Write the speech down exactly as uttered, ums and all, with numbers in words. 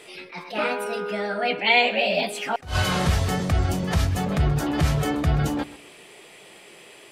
I've got to go away, baby, it's cold.